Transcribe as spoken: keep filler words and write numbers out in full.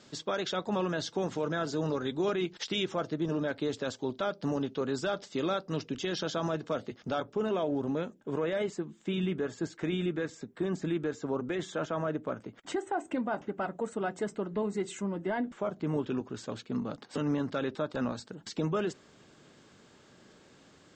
Se pare că și acum lumea se conformează unor rigori, știe foarte bine lumea că este ascultat, monitorizat, filat, nu știu ce și așa mai departe. Dar până la urmă vroiai să fii liber, să scrii liber, să cânți liber, să vorbești și așa mai departe. Ce s-a schimbat pe parcursul acestor douăzeci și unu de ani? Foarte multe lucruri s-au schimbat în mentalitatea noastră. Schimbările